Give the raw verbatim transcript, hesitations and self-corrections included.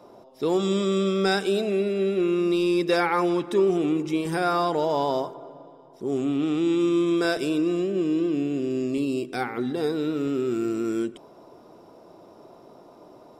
ثم إني دعوتهم جهارا ثم إني أعلنت